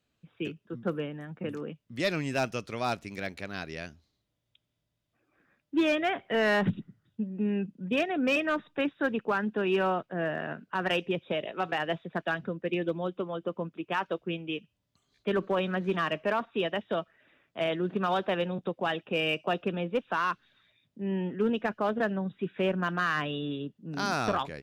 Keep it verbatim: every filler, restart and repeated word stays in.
Sì, tutto bene, anche lui. Viene ogni tanto a trovarti in Gran Canaria? Viene, eh, viene meno spesso di quanto io eh, avrei piacere. Vabbè, adesso è stato anche un periodo molto molto complicato, quindi te lo puoi immaginare, però sì, adesso eh, l'ultima volta è venuto qualche, qualche mese fa. Mm, l'unica cosa, non si ferma mai mm, ah, troppo, okay.